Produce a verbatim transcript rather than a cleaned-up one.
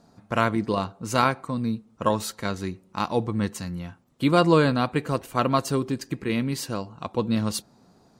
pravidlá, zákony, rozkazy a obmedzenia. Kývadlo je napríklad farmaceutický priemysel a pod neho